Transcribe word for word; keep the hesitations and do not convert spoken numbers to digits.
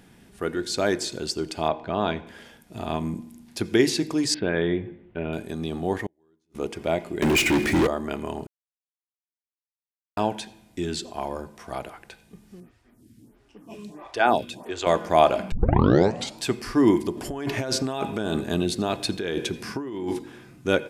Frederick Seitz as their top guy, um, to basically say, uh, in the immortal words of a tobacco industry P R memo, doubt is our product. Doubt is our product. To prove, the point has not been, and is not today, to prove that